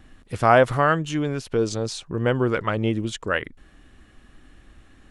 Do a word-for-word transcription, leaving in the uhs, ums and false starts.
If I have harmed you in this business, remember that my need was great.